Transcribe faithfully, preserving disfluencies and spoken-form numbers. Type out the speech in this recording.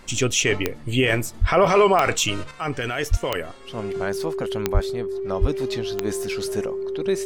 od siebie, więc halo, halo Marcin, antena jest twoja. Szanowni Państwo, wkraczamy właśnie w nowy dwa tysiące dwudziesty szósty rok, który jest